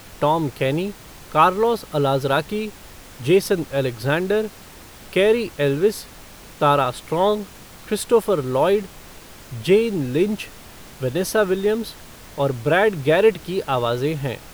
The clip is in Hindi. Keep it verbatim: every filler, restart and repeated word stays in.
टॉम केनी, Carlos Alazraqui, Jason Alexander, carry Elvis, तारा strong, Christopher Lloyd, Jane Lynch, Vanessa Williams और ब्रैड गैरेट की आवाज़ें हैं।